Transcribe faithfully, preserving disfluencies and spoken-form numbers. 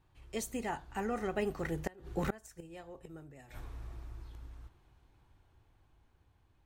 Ez dira alor labainkorretan urrats gehiago eman behar.